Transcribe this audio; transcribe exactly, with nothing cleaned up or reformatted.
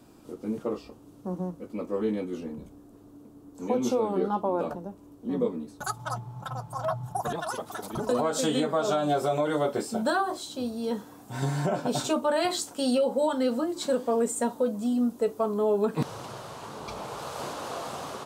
Это нехорошо. Угу. Это направление движения. Хочу на поверхні, да? Да? Либо вниз. У вас ще є бажання занурюватися? Так, да, ще є. І щоб рештки його не вичерпалися, ходімте, панове.